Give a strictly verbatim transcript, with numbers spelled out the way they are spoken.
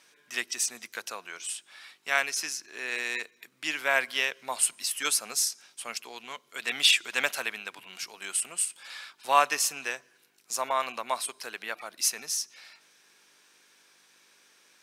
dilekçesini dikkate alıyoruz. Yani siz e, bir vergiye mahsup istiyorsanız sonuçta onu ödemiş, ödeme talebinde bulunmuş oluyorsunuz. Vadesinde, zamanında mahsup talebi yapar iseniz